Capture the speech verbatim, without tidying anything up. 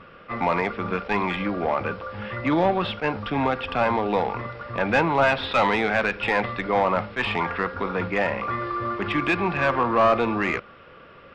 money for the things you wanted. You always spent too much time alone. And then last summer you had a chance to go on a fishing trip with the gang. But you didn't have a rod and reel.